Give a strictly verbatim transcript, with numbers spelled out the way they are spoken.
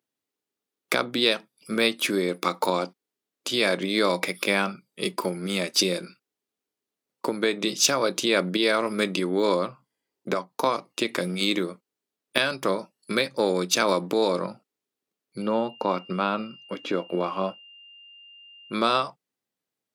Kabyek me cwer pa kot tye aryo keken i kom mia acel. Komedi cawa tye abyero me dyewor dok kot tye ka ngido, ento me o cawa aboro nwongo kot man ocok woko ma